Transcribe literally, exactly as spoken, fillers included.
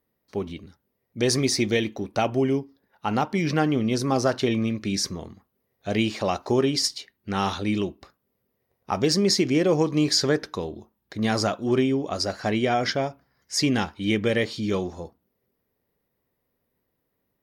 Spodin. Vezmi si veľkú tabuľu a napíš na ňu nezmazateľným písmom. Rýchla korisť, náhly lup. A vezmi si vierohodných svedkov, kňaza Uriu a Zachariáša, syna Jeberechijovho.